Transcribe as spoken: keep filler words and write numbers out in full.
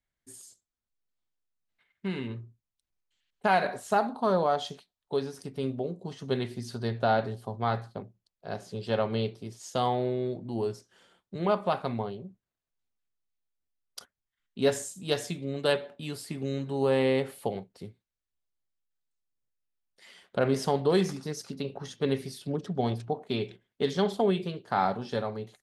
Hum. Cara, sabe qual eu acho que coisas que têm bom custo-benefício dentro da área de informática? Assim, geralmente, são duas. Uma é a placa-mãe e a, e a segunda é, e o segundo é fonte. Para mim, são dois itens que têm custo-benefício muito bons. Por quê? Eles não são itens caros, geralmente,